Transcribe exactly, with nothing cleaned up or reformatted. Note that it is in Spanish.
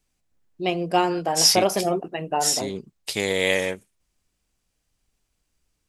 Me encantan, los Sí, perros enormes me encantan. sí, que